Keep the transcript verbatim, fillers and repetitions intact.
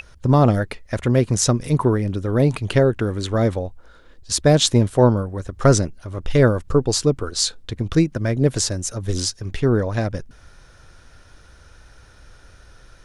The monarch, after making some inquiry into the rank and character of his rival, dispatched the informer with a present of a pair of purple slippers to complete the magnificence of his imperial habit.